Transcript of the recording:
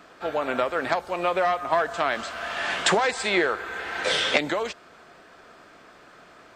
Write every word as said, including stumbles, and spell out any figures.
one another and help one another out in hard times. Twice a year in Goshen.